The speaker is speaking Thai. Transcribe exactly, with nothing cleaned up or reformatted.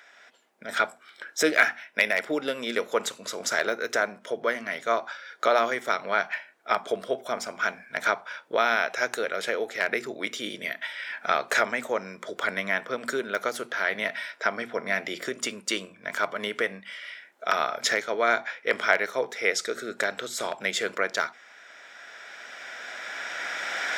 นะครับซึ่งอ่ะไหนๆพูดเรื่องนี้เดี๋ยวคนสงสัยแล้วอาจารย์พบว่ายังไงก็ก็เล่าให้ฟังว่าอ่าผมพบความสัมพันธ์นะครับว่าถ้าเกิดเราใช้ โอ เค อาร์ ได้ถูกวิธีเนี่ยทำให้คนผูกพันในงานเพิ่มขึ้นแล้วก็สุดท้ายเนี่ยทำให้ผลงานดีขึ้นจริงๆนะครับอันนี้เป็นใช้คำว่า empirical test ก็คือการทดสอบในเชิงประจักษ์